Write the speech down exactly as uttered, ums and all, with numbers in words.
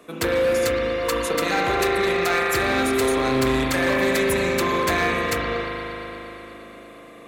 So me I go to clean my tears, cause one day everything go end.